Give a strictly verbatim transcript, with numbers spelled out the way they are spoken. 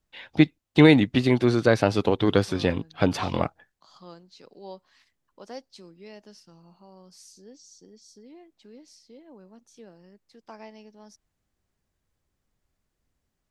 毕因为你毕竟都是在三十多度的时间很长嘛。很久很久。我我在九月的时候，十十十月、九月、十月，我也忘记了，就大概那个段时